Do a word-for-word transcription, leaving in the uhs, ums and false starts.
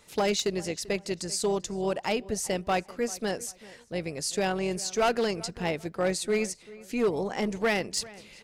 Inflation is expected to soar toward eight percent by Christmas, leaving Australians struggling to pay for groceries, fuel and rent.